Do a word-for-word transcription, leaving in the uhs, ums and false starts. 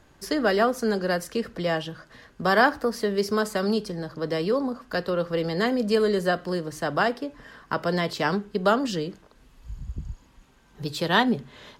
валялся на городских пляжах, барахтался в весьма сомнительных водоемах, в которых временами делали заплывы собаки, а по ночам и бомжи. Вечерами